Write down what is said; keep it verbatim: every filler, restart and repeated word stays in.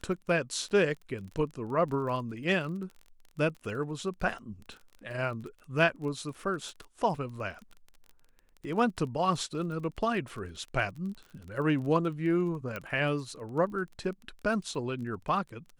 took that stick and put the rubber on the end, that there was a patent, and that was the first thought of that. He went to Boston and applied for his patent, and every one of you that has a rubber-tipped pencil in your pocket